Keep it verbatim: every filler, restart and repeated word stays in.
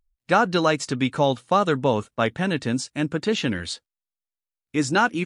God delights to be called Father both by penitents and petitioners. Is not